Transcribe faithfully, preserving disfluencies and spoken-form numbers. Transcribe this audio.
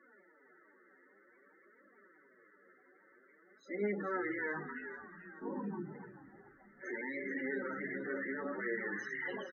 Sí, todavía. Sí, la situación pues